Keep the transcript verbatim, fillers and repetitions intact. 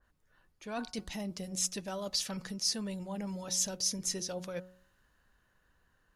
Drug dependence develops from consuming one or more substances over a